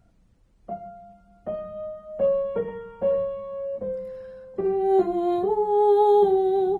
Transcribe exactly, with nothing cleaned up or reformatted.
呜